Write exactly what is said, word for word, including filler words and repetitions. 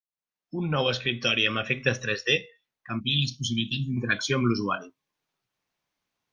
Un nou escriptori amb efectes tres D que amplia les possibilitats d'interacció amb l'usuari.